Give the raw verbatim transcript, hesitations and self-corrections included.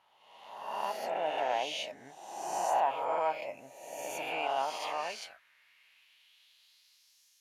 Affiliation started working as a freelance writer.